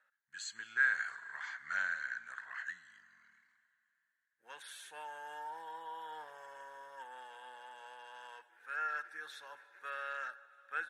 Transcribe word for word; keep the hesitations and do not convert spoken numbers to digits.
بسم الله الرحمن الرحيم. والصافات صفا